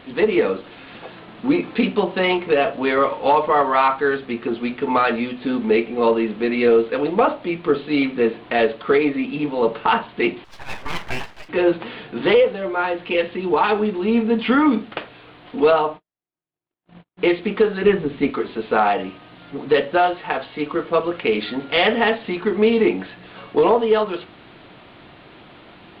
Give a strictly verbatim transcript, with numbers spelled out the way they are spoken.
videos. We people think that we're off our rockers because we come on YouTube making all these videos, and we must be perceived as, as crazy, evil apostates because they in their minds can't see why we leave the truth. Well, it's because it is a secret society that does have secret publications and has secret meetings. When all the elders